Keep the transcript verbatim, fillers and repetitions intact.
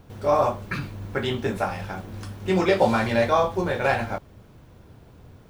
ก็พอดีตื่นสายครับพี่มุดเรียกผมมามีอะไรก็พูดไปก็ได้นะครับ